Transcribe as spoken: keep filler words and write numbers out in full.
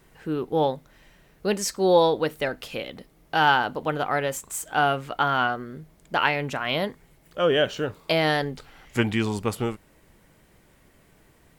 who, well, went to school with their kid, uh, but one of the artists of um, The Iron Giant. Oh, yeah, sure. And Vin Diesel's best movie.